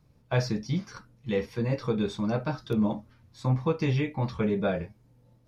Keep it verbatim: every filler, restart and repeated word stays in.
À ce titre, les fenêtres de son appartement sont protégées contre les balles.